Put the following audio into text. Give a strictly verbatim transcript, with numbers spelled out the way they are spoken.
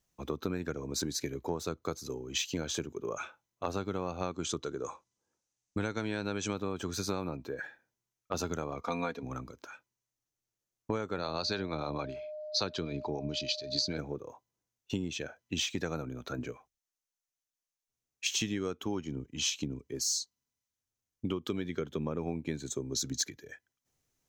ドットメディカルを結びつける工作活動を意識がしていることは朝倉は把握しとったけど、村上や鍋島と直接会うなんて朝倉は考えてもおらんかった。親から焦るがあまり薩長の意向を無視して実名報道、被疑者一色高則の誕生。七里は当時の一色の S、 ドットメディカルとマルホン建設を結びつけて